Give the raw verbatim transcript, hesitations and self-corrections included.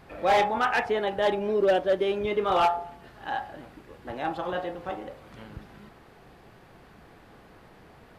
waaye bu ma agsee nag daal di muuruwaata day ñu di ma wax ah da ngay am soxla te du faju de